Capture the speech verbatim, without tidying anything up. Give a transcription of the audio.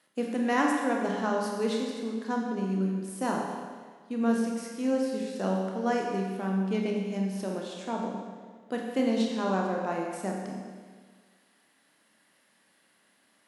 If the master of the house wishes to accompany you himself, you must excuse yourself politely from giving him so much trouble, but finish, however, by accepting.